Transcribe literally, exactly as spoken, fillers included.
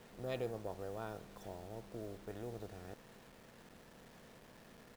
แม่เดินมาบอกเลยว่าขอว่ากูเป็นลูกคนสุดท้าย